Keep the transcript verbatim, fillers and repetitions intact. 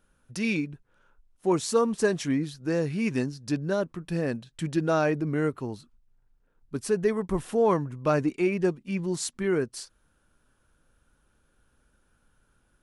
Indeed, for some centuries the heathens did not pretend to deny the miracles, but said they were performed by the aid of evil spirits.